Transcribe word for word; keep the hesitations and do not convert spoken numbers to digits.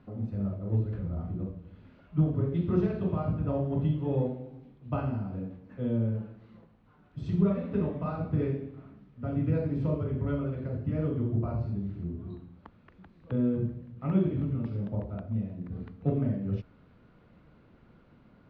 mi sembra la vostra che è rapido. Dunque, il progetto parte da un motivo banale. Eh, sicuramente non parte dall'idea di risolvere il problema delle cartiere o di occuparsi dei rifiuti. Eh, a noi dei rifiuti non ce ne importa niente, o meglio,